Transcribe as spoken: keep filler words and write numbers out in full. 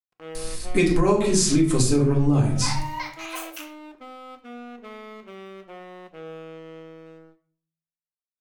It broke his sleep for several nights.